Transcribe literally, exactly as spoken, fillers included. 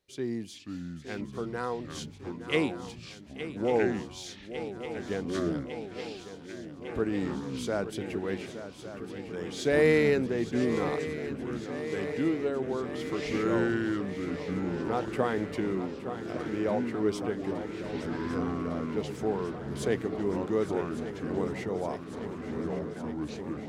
seas and pronounced eight woes against them. Pretty sad situation. They say and they do not. They do their works for show, not trying to be altruistic and uh, just for the sake of doing good and want to show off.